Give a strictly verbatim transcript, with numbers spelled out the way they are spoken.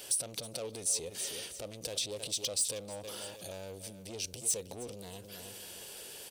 stamtąd audycję. Pamiętacie, jakiś czas temu e, Wierzbice Górne